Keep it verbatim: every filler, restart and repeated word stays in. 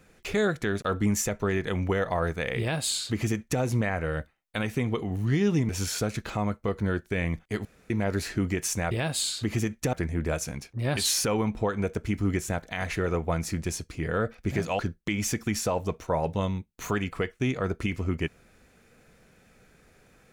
characters are being separated and where are they? Yes. Because it does matter. And I think what really, this is such a comic book nerd thing, it really matters who gets snapped. Yes. Because it does and who doesn't. Yes. It's so important that the people who get snapped actually are the ones who disappear, because yeah. all could basically solve the problem pretty quickly are the people who get